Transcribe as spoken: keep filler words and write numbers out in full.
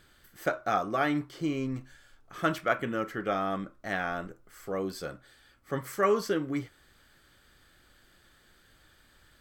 uh, Lion King, Hunchback of Notre Dame, and Frozen. From Frozen, we